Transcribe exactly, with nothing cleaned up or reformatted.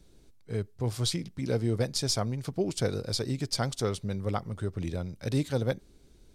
øh, på fossilbiler er vi jo vant til at sammenligne forbrugstallet, altså ikke tankstørrelsen, men hvor langt man kører på literen. Er det ikke relevant